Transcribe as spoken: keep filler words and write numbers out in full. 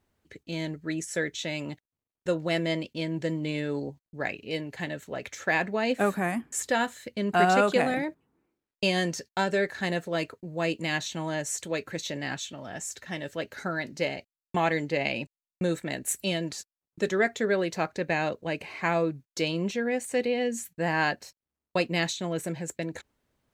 in researching the women in the new, right, in kind of like tradwife okay. stuff in particular. Uh, okay. And other kind of like white nationalist, white Christian nationalist, kind of like current day, modern day movements. And the director really talked about like how dangerous it is that white nationalism has been